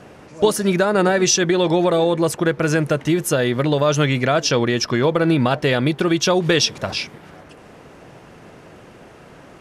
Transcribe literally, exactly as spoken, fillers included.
Posljednjih dana najviše je bilo govora o odlasku reprezentativca i vrlo važnog igrača u riječkoj obrani Mateja Mitrovića u Bešiktaš.